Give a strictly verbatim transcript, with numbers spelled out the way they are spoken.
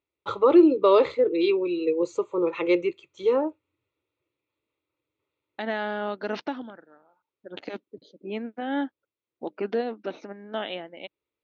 أخبار البواخر إيه وال والسفن والحاجات دي ركبتيها؟ أنا جرّبتها مرّة، ركبت السفينة وكده، بس من نوع يعني إيه